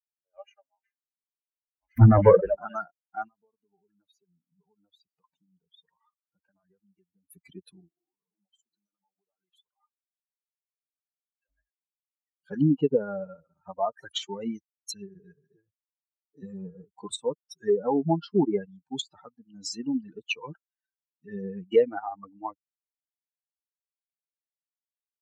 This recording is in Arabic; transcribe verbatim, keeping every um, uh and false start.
عشرة من عشرة. انا برضه انا انا برضه بقول نفس بقول نفس التقييم ده بصراحه، فكان عجبني جدا فكرته ومبسوط ان انا موجود عليه بصراحه. خليني كده هبعت لك شويه آه، آه، كورسات آه، او منشور، يعني بوست حد منزله من الاتش ار جامع مجموعه